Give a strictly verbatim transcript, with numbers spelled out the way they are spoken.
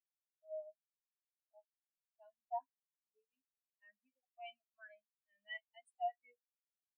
uh, of Kavita, really. And he's a friend of mine, and I, I started